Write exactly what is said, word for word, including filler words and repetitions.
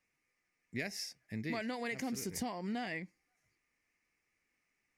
Yes, indeed. Well, not when it Absolutely. comes to Tom, no.